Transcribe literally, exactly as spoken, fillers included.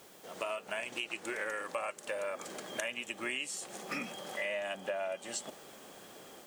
about ninety degree or about uh, ninety degrees, and uh, just